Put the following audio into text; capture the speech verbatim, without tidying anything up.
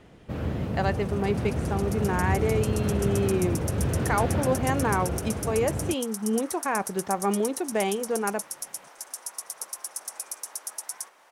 Ela teve uma infecção urinária e cálculo renal. E foi assim, muito rápido. Tava muito bem, do nada